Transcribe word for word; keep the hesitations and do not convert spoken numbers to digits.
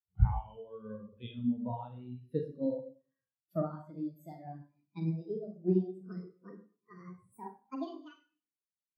power of the animal body, physical ferocity, et cetera. And then the eagle's wings on, on uh, so again, that